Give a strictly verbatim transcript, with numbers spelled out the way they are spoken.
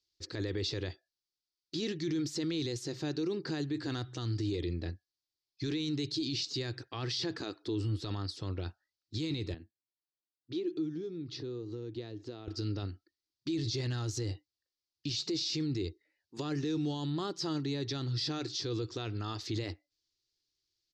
Kalebeşere. Bir gülümsemeyle Sefador'un kalbi kanatlandı yerinden. Yüreğindeki iştiyak arşa kalktı uzun zaman sonra. Yeniden. Bir ölüm çığlığı geldi ardından. Bir cenaze. İşte şimdi varlığı muamma Tanrı'ya canhışar çığlıklar nafile.